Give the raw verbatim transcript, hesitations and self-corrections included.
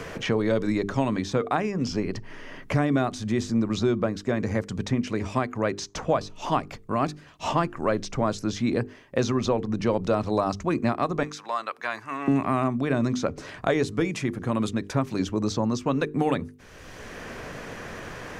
Shall we over the economy? So A N Z came out suggesting the Reserve Bank's going to have to potentially hike rates twice. Hike, right? Hike rates twice this year as a result of the job data last week. Now, other banks have lined up going, hmm, um, we don't think so. A S B Chief Economist Nick Tuffley is with us on this one. Nick, morning.